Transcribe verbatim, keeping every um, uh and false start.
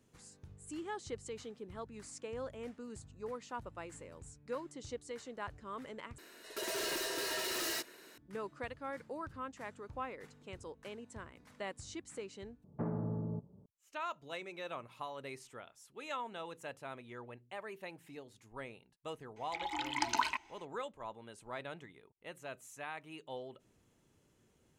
See how ShipStation can help you scale and boost your Shopify sales. Go to ship station dot com and access. No credit card or contract required. Cancel anytime. That's ShipStation. Stop blaming it on holiday stress. We all know it's that time of year when everything feels drained, both your wallet and you. Well, the real problem is right under you. It's that saggy old